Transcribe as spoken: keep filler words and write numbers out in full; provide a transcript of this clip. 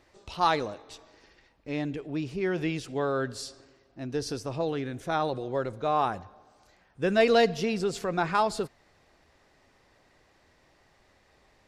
Pilate. And we hear these words, and this is the holy and infallible Word of God. Then they led Jesus from the house of